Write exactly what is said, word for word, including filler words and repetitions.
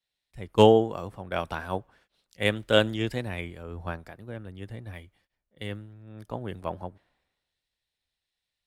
Thầy cô ở phòng đào tạo, em tên như thế này, ừ, hoàn cảnh của em là như thế này, em có nguyện vọng học